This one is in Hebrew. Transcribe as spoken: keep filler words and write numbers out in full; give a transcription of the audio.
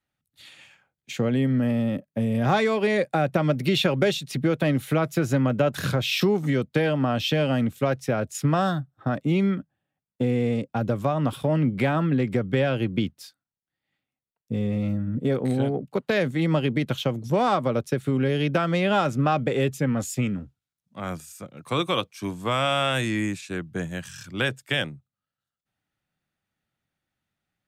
שואלים, היי אורי, אתה מדגיש הרבה שציפיות האינפלציה זה מדד חשוב יותר מאשר האינפלציה עצמה, האם אה, הדבר נכון גם לגבי הריבית? אה, הוא כן. כותב, אם הריבית עכשיו גבוהה, אבל הצפי הוא לירידה מהירה, אז מה בעצם עשינו? אז קודם כל התשובה היא שבהחלט כן.